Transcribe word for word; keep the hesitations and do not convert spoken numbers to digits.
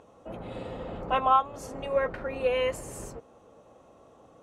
My mom's newer Prius.